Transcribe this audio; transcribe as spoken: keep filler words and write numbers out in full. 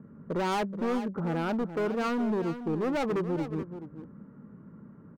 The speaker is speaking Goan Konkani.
रात दीस घरांत उतर रावन मेरुशेली बाबडी भुरगीं.